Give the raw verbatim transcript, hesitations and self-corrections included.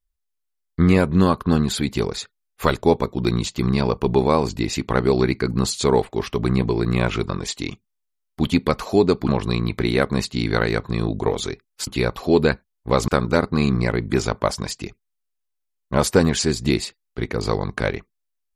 Ни одно окно не светилось. Фалько, покуда не стемнело, побывал здесь и провел рекогносцировку, чтобы не было неожиданностей. Пути подхода, возможные неприятности и вероятные угрозы. Пути отхода — стандартные меры безопасности. «Останешься здесь», — приказал он Кари.